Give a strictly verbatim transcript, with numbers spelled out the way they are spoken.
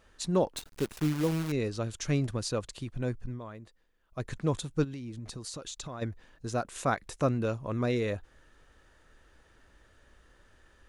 It's not that through long years I have trained myself to keep an open mind. I could not have believed until such time as that fact thunder on my ear.